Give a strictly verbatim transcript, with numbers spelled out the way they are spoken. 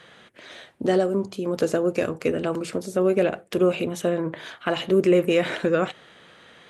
ده لو انتي متزوجة او كده، لو مش متزوجة لا تروحي مثلا على حدود ليبيا لو